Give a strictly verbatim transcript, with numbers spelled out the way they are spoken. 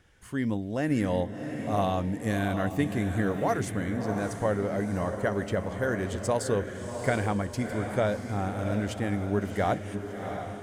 Premillennial um, in our thinking here at Water Springs, and that's part of our, you know, our Calvary Chapel heritage. It's also kind of how my teeth were cut uh, on understanding the Word of God.